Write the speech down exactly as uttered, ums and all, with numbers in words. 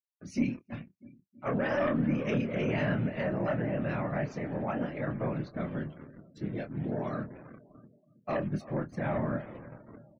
see, around the eight A M and eleven A M hour, I say, well, why not air bonus coverage to get more of the sports hour